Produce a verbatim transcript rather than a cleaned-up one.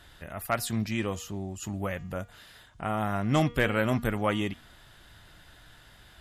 a farsi un giro su, sul web, uh, non per, non per voyeurismo.